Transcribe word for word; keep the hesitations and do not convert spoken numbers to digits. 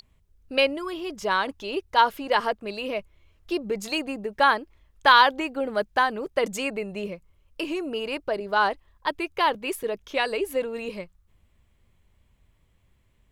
ਮੈਨੂੰ ਇਹ ਜਾਣ ਕੇ ਕਾਫ਼ੀ ਰਾਹਤ ਮਿਲੀ ਹੈ ਕੀ ਬਿਜਲੀ ਦੀ ਦੁਕਾਨ ਤਾਰ ਦੀ ਗੁਣਵੱਤਾ ਨੂੰ ਤਰਜੀਹ ਦਿੰਦੀ ਹੈ। ਇਹ ਮੇਰੇ ਪਰਿਵਾਰ ਅਤੇ ਘਰ ਦੀ ਸੁਰੱਖਿਆ ਲਈ ਜ਼ਰੂਰੀ ਹੈ।